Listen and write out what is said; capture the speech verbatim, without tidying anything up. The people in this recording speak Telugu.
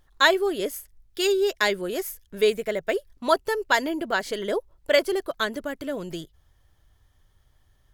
ఐఓఎస్, కేఏఐఓఎస్ వేదికలపై మొత్తం పన్నెండు భాషలలో ప్రజలకు అందుబాటులో ఉంది.